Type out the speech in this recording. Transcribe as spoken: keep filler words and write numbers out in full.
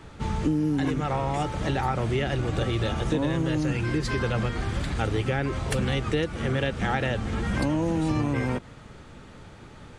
Hmm. Al-Imarat Al-Arabiyah Al-Muttahida. Itu oh. dalam bahasa Inggris kita dapat artikan United Emirates Arab. Oh.